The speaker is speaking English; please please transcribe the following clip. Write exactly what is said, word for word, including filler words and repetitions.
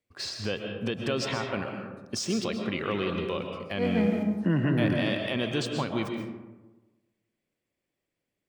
that that does happen. It seems like pretty early in the book, and mm-hmm. and, and, and at this point we've